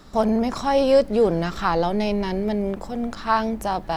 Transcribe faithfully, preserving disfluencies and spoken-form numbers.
คนไม่ค่อยยืดหยุ่นนะคะแล้วในนั้นมันค่อนข้างจะแบ